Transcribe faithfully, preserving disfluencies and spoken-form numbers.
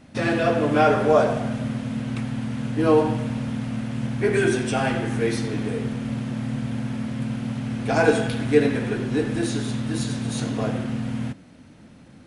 Stand up no matter what. You know, maybe there's a giant you're facing today. God is beginning to put, this is, this is to somebody.